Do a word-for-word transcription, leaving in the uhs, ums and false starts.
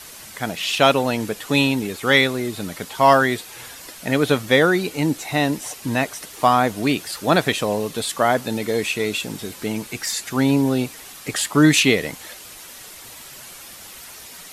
kind of shuttling between the Israelis and the Qataris. And it was a very intense next five weeks. One official described the negotiations as being extremely excruciating.